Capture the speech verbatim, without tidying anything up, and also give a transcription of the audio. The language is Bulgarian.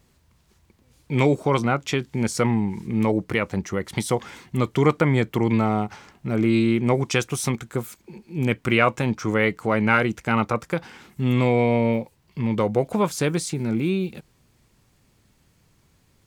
много хора знаят, че не съм много приятен човек. В смисъл, натурата ми е трудна, нали, много често съм такъв неприятен човек, лайнар и така нататък, но, но дълбоко в себе си, нали,